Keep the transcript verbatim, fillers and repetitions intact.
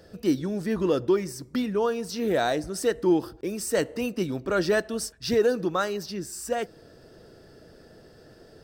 e um vírgula dois bilhões de reais no setor, em setenta e um projetos, gerando mais de sete